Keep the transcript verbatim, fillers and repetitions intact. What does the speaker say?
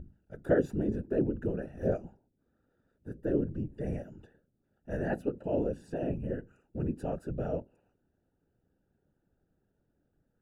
A curse means that they would go to hell, that they would be damned. And that's what Paul is saying here when he talks about